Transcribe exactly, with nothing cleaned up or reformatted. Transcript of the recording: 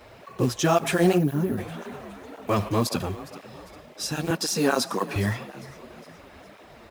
Both job training and hiring. Well, most of them. Sad not to see Oscorp here.